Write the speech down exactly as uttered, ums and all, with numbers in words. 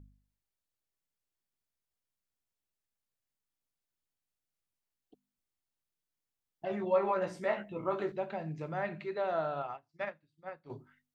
ايوه ايوه، انا سمعت الراجل ده كان زمان كده، سمعت سمعته.